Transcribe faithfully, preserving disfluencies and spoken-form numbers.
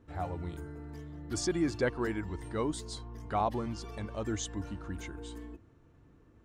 Halloween. The city is decorated with ghosts, goblins, and other spooky creatures.